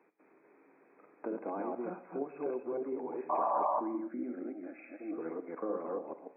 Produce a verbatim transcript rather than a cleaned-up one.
The diver also will be oyster revealing a shimmering pearl